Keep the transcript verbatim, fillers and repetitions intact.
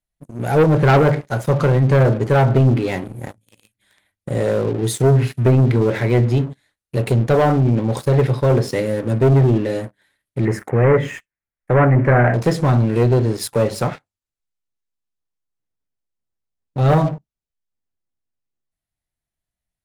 اول ما تلعبها هتفكر ان انت بتلعب بينج يعني يعني آه، وسرور بينج والحاجات دي. لكن طبعا مختلفة خالص آه، ما بين ال- الاسكواش. طبعا انت تسمع عن رياضة الاسكواش صح؟ اه